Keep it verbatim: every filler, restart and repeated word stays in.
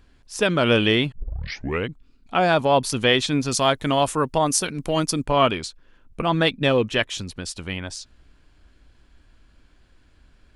Similarly, I have observations as I can offer upon certain points and parties, but I'll make no objections, Mister Venus.